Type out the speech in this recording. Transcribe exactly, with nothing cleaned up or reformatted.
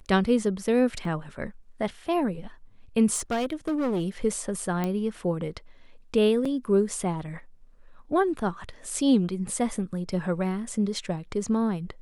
Dantes observed, however, that Feria, in spite of the relief his society afforded, daily grew sadder. One thought seemed incessantly to harass and distract his mind.